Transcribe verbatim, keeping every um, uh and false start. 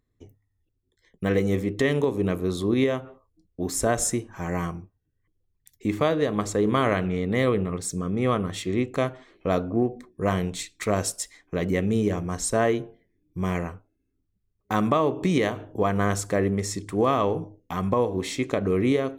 na lenye vitengo vinavyozuia usasi haramu. Hifadhi ya Masai Mara ni eneo linalosimamiwa na shirika la Group Ranch Trust la jamii ya Masai Mara, ambao pia wana askari misitu wao ambao hushika doria